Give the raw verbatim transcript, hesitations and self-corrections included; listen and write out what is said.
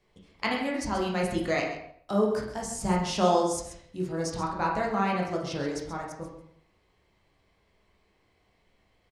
And I'm here to tell you my secret. Oak Essentials. You've heard us talk about their line of luxurious products before.